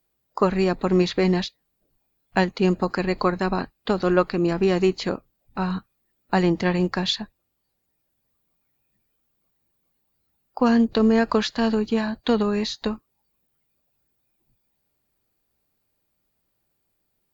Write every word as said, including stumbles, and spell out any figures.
corría por mis venas, al tiempo que recordaba todo lo que me había dicho A al entrar en casa. ¿Cuánto me ha costado ya todo esto?